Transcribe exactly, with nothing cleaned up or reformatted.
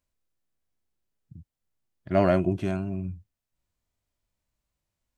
Lâu rồi em cũng chưa ăn.